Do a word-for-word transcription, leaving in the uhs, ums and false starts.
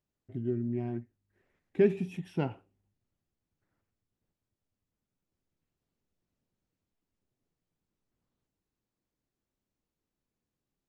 Gidiyorum yani. Keşke çıksa.